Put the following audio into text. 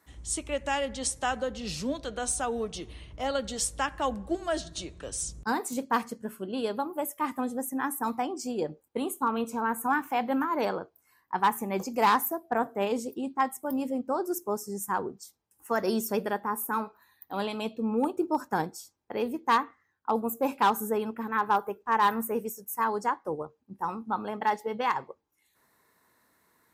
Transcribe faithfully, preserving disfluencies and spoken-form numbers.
Secretária de Estado Adjunta da Saúde, ela destaca algumas dicas. Antes de partir para a folia, vamos ver se o cartão de vacinação está em dia, principalmente em relação à febre amarela. A vacina é de graça, protege e está disponível em todos os postos de saúde. Fora isso, a hidratação é um elemento muito importante para evitar alguns percalços aí no carnaval, ter que parar num serviço de saúde à toa. Então, vamos lembrar de beber água.